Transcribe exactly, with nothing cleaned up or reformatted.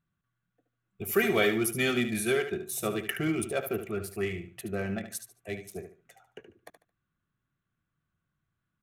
The freeway was nearly deserted, so they cruised effortlessly to their next exit.